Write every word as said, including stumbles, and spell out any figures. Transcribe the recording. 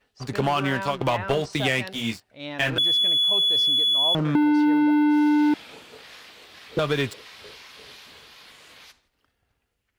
to come on here and talk about both the Yankees and, and we're just going to coat this and get in all the wrinkles. Here we go. Of it, it's